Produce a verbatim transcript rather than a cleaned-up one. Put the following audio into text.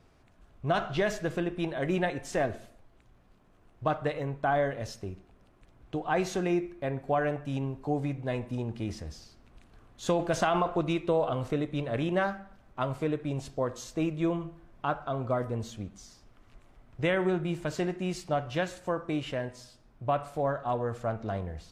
Not just the Philippine Arena itself, but the entire estate, to isolate and quarantine COVID nineteen cases. So kasama po dito ang Philippine Arena, ang Philippine Sports Stadium, at ang Garden Suites. There will be facilities not just for patients, but for our frontliners.